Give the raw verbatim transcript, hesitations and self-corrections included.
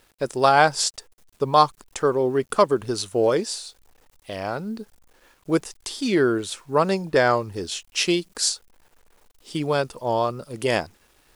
At last the Mock Turtle recovered his voice, and, with tears running down his cheeks, he went on again.